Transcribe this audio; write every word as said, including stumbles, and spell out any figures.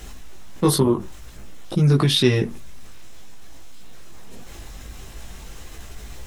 そうそう、金属して、